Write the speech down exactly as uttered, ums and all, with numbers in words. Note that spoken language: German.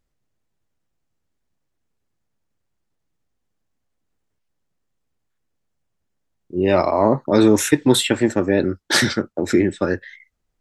Ja, also fit muss ich auf jeden Fall werden. Auf jeden Fall.